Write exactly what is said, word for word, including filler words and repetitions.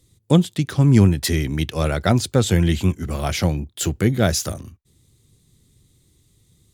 und die Community mit eurer ganz persönlichen Überraschung zu begeistern.